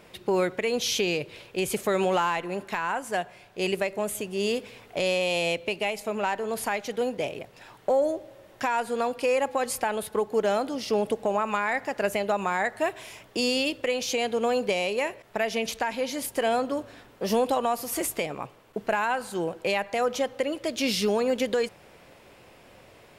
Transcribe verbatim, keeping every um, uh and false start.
por preencher esse formulário em casa, ele vai conseguir é, pegar esse formulário no site do INDEA. Ou, caso não queira, pode estar nos procurando junto com a marca, trazendo a marca e preenchendo no INDEA para a gente estar registrando junto ao nosso sistema. O prazo é até o dia trinta de junho de dois mil e vinte.